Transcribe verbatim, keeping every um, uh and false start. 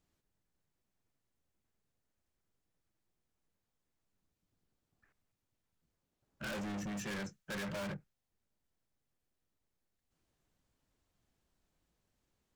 Ah, sí, sí, sí, estaría padre.